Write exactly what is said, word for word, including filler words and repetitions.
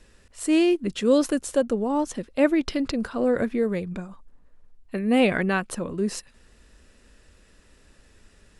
See, the jewels that stud the walls have every tint and color of your rainbow, and they are not so elusive.